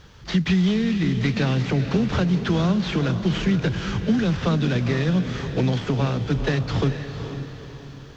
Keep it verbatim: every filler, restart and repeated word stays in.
Multiplier les déclarations contradictoires sur la poursuite ou la fin de la guerre, on en saura peut-être